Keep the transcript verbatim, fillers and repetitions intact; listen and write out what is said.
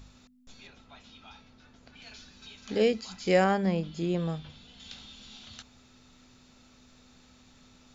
леди диана и дима